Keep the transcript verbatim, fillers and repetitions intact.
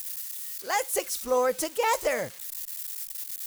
Let's explore together.